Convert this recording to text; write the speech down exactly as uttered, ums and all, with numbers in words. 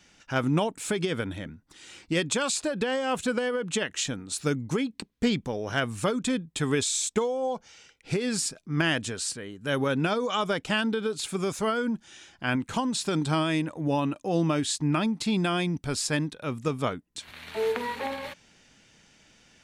have not forgiven him. Yet just a day after their objections, the Greek people have voted to restore his majesty. There were no other candidates for the throne, and Constantine won almost ninety-nine percent of the vote.